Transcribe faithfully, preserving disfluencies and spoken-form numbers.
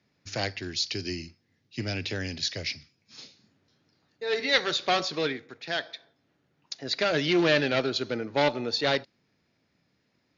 factors to the humanitarian discussion. Yeah, the idea of responsibility to protect is kind of the U N and others have been involved in this. The idea